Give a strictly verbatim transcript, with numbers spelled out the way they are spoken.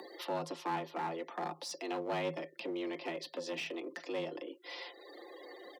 four to five value props in a way that communicates positioning clearly.